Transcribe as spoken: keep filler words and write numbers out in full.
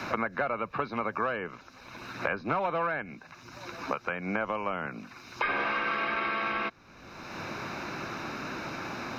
in the gut of the prison of the grave. There's no other end, but they never learn.